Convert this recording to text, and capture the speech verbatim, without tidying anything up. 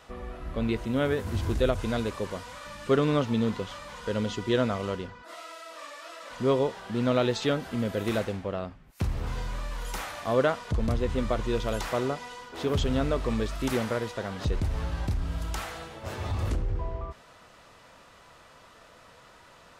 Con diecinueve disputé la final de Copa. Fueron unos minutos, pero me supieron a gloria. Luego vino la lesión y me perdí la temporada. Ahora, con más de cien partidos a la espalda, sigo soñando con vestir y honrar esta camiseta.